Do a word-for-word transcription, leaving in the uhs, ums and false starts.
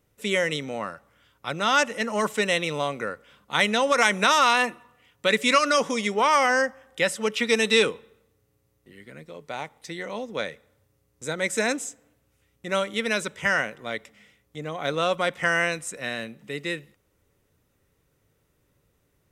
fear anymore. I'm not an orphan any longer. I know what I'm not, but if you don't know who you are, guess what you're going to do? You're going to go back to your old way. Does that make sense? You know, even as a parent, like, you know, I love my parents, and they did